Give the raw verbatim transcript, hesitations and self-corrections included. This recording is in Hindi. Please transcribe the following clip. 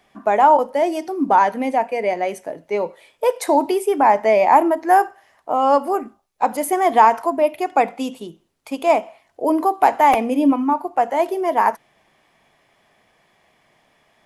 बड़ा होता है ये तुम बाद में जाके रियलाइज करते हो। एक छोटी सी बात है यार, मतलब अ, वो अब जैसे मैं रात को बैठ के पढ़ती थी, ठीक है, उनको पता है, मेरी मम्मा को पता है कि मैं रात